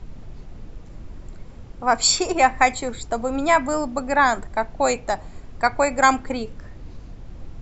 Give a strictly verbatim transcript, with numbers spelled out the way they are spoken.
Вообще я хочу, чтобы у меня был бэкграунд какой-то, какой грамм крик.